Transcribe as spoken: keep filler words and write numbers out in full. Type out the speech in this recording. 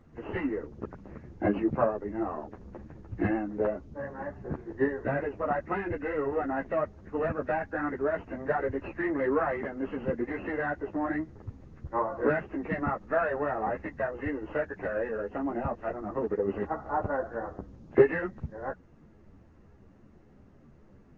to see you, as you probably know. And uh, that is what I plan to do, and I thought whoever backgrounded Reston got it extremely right, and this is a, did you see that this morning? Oh, Reston came out very well. I think that was either the secretary or someone else, I don't know who, but it was a... I, I backgrounded. Did you? Yeah.